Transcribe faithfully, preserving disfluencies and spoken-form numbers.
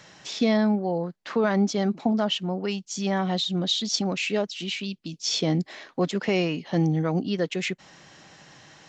天，我突然间碰到什么危机啊，还是什么事情，我需要急需一笔钱，我就可以很容易的就去